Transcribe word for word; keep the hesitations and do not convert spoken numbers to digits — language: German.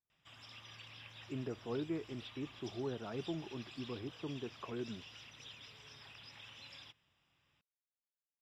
In der Folge entsteht zu hohe Reibung und Überhitzung des Kolbens.